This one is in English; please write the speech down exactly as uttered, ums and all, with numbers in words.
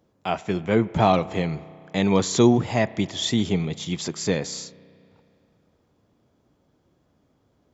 I feel very proud of him and was so happy to see him achieve success.